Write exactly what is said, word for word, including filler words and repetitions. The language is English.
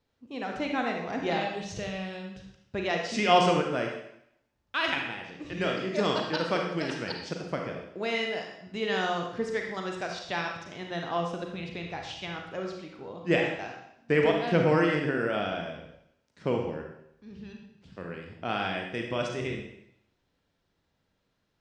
you know, take on anyone. Yeah, I understand. But yeah, she, she also would like, I have magic. No, you don't. You're the fucking Queen of Spain. Shut the fuck up. When, you know, Christopher Columbus got strapped and then also the Queen of Spain got strapped, that was pretty cool. Yeah. Like that. They want Kahori and her uh, cohort. Mm-hmm. Kahori. Uh, they busted